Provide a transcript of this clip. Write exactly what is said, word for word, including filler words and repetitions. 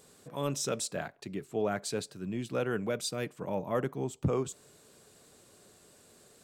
on Substack to get full access to the newsletter and website for all articles, posts,